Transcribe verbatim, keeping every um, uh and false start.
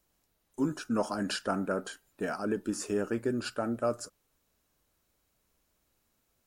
Und noch ein Standard, der alle bisherigen Standards